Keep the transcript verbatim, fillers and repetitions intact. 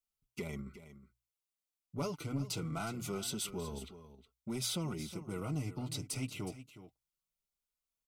Game. Welcome to Man versus. World. We're sorry that we're unable to take your...